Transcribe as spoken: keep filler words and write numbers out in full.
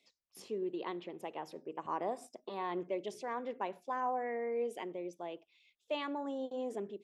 to the entrance, I guess would be the hottest. And they're just surrounded by flowers, and there's like families and people